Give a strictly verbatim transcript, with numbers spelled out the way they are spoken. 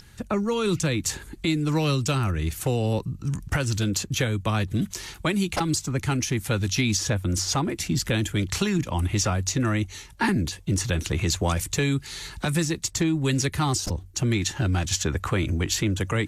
A royal date in the royal diary for President Joe Biden. When he comes to the country for the G seven summit, he's going to include on his itinerary, and incidentally his wife too, a visit to Windsor Castle to meet Her Majesty the Queen, which seems a great